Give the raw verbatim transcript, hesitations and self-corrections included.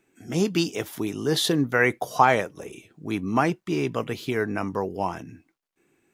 maybe if we listen very quietly, we might be able to hear number one.